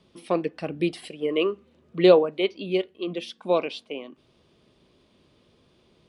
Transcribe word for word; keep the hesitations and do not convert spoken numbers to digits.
Fan de karbidferiening bliuwe dit jier yn de skuorre stean.